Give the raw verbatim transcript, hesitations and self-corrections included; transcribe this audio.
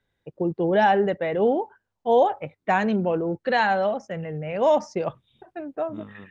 cultural de Perú o están involucrados en el negocio. Entonces, uh-huh.